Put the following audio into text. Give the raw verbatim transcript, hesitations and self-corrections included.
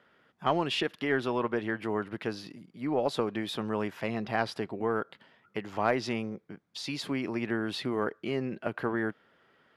I want to shift gears a little bit here, George, because you also do some really fantastic work advising C-suite leaders who are in a career